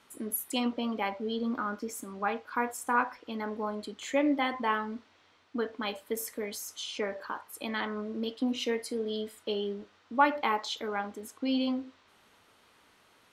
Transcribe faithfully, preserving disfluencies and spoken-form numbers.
and stamping that greeting onto some white cardstock, and I'm going to trim that down with my Fiskars Sure-Cut, and I'm making sure to leave a white edge around this greeting.